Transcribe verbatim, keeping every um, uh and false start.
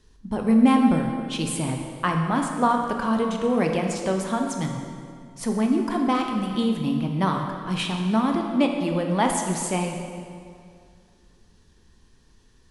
But remember, she said, I must lock the cottage door against those huntsmen. So when you come back in the evening and knock, I shall not admit you unless you say,